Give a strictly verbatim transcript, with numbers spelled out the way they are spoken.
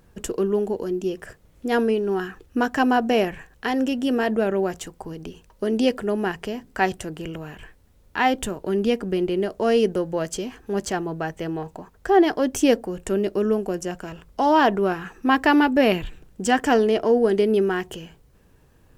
to oluongo Ondiek. Nyaminwa, maka maber, an gi gima adwaro wacho kodi. Ondiek nomake kaito gilwar. Aito Ondiek bende ne oidho boche mochamo bathe moko. Kane otieko to ne oluongo Jakal. Owadwa, maka maber. Jakal ne owuonde ni make.